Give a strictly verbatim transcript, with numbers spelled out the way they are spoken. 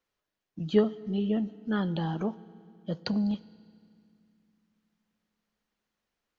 byo niyo ntandaro yatumye